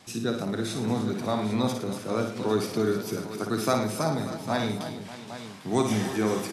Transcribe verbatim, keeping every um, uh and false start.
Себя там решил, может быть, вам немножко рассказать про историю церкви. Такой самый-самый маленький, вводный сделать.